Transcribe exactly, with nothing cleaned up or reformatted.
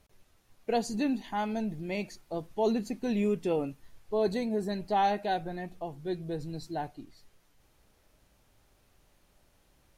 President Hammond makes a political U-turn, purging his entire cabinet of big business lackeys.